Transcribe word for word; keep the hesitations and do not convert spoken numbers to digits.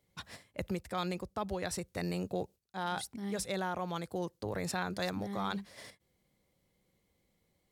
että mitkä on niinku tabuja sitten, niinku, ää, jos elää romanikulttuurin sääntöjen mukaan. Näin.